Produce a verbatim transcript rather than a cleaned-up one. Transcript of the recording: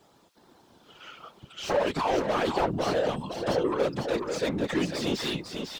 在購買任何討論的證券之前